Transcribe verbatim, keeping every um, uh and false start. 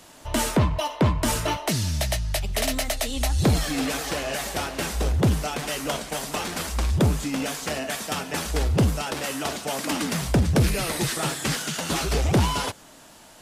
Onde a xereca na cor da melhor forma. Onde a xereca na cor da melhor forma. Olhando pra mim.